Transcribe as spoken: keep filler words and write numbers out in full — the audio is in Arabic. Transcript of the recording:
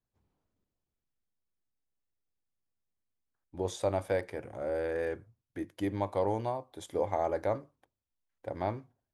بص انا فاكر، آه بتجيب مكرونة بتسلقها على جنب. تمام.